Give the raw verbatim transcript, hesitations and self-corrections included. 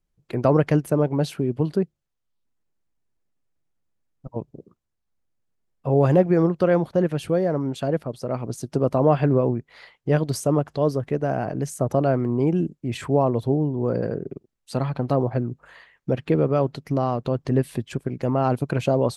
انت عمرك اكلت سمك مشوي بلطي؟ هو هو هناك بيعملوه بطريقه مختلفه شويه، انا مش عارفها بصراحه، بس بتبقى طعمها حلو قوي. ياخدوا السمك طازه كده لسه طالع من النيل، يشووه على طول، وبصراحه كان طعمه حلو. مركبه بقى وتطلع وتقعد تلف تشوف الجماعه، على فكره شعب